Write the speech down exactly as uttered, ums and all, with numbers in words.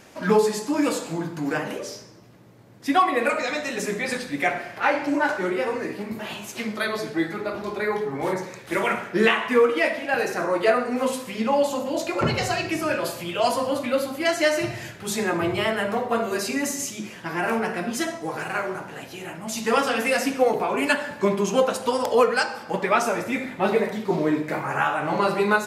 ¿Los estudios culturales? Si no, miren, rápidamente les empiezo a explicar. Hay una teoría donde dijeron, ay, es que no traemos el proyector, tampoco traigo plumones. Pero bueno, la teoría aquí la desarrollaron unos filósofos, que bueno, ya saben que eso de los filósofos, filosofía se hace pues en la mañana, ¿no? Cuando decides si agarrar una camisa o agarrar una playera, ¿no? Si te vas a vestir así como Paulina, con tus botas todo all black, o te vas a vestir más bien aquí como el camarada, ¿no? Más bien más